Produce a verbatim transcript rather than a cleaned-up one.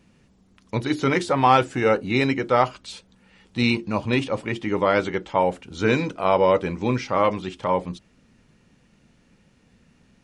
Und sie ist zunächst einmal für jene gedacht, die noch nicht auf richtige Weise getauft sind, aber den Wunsch haben, sich taufen zu lassen.